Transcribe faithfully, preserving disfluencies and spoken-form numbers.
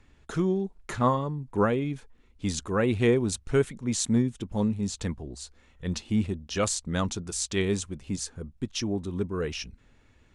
Cool, calm, grave, his grey hair was perfectly smoothed upon his temples, and he had just mounted the stairs with his habitual deliberation.